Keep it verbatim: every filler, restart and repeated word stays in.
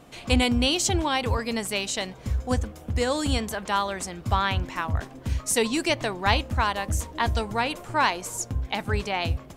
in a nationwide organization with billions of dollars in buying power, so you get the right products at the right price every day.